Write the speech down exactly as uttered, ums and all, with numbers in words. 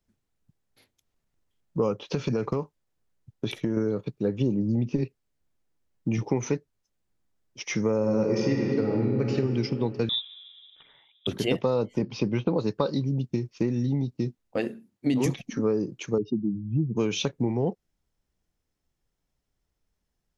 Bah, tout à fait d'accord. Parce que, en fait, la vie, elle est limitée. Du coup, en fait, tu vas essayer de faire un maximum de choses dans ta vie. Parce que t'as Ok. pas, t'es- c'est justement, c'est pas illimité, c'est limité. Ouais. Mais du coup, Donc, tu vas, tu vas essayer de vivre chaque moment